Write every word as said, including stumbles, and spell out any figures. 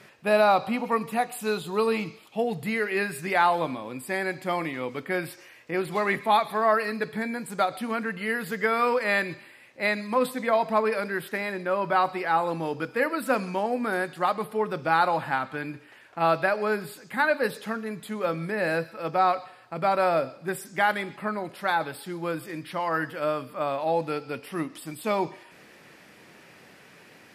that uh, people from Texas really hold dear is the Alamo in San Antonio, because it was where we fought for our independence about two hundred years ago, and and most of y'all probably understand and know about the Alamo, but there was a moment right before the battle happened uh, that was kind of has turned into a myth about about uh, this guy named Colonel Travis, who was in charge of uh, all the, the troops. And so